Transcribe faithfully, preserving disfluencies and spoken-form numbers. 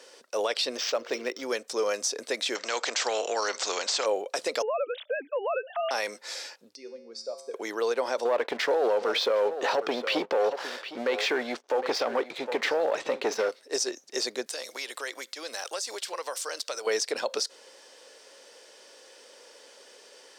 Election is something that you influence and things you have no control or influence. So I think a lot of us spend a lot of time dealing with stuff that we really don't have a lot of control over. So helping people make sure you focus on what you can control, I think is a is a is a good thing. We had a great week doing that. Let's see which one of our friends, by the way, is going to help us